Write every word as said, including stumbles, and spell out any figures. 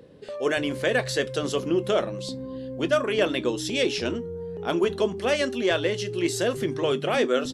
on an unfair acceptance of new terms, without real negotiation, and with compliantly allegedly self-employed drivers